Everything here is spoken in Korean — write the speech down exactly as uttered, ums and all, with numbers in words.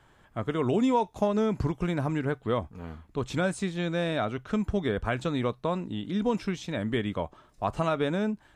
아, 그리고 로니 워커는 브루클린에 합류를 했고요. 네. 또 지난 시즌에 아주 큰 폭의 발전을 이뤘던 이 일본 출신의 엔비에이 리거 와타나베는